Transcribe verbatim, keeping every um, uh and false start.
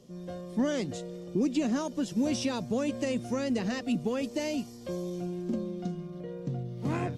Friends, would you help us wish our birthday friend a happy birthday? Happy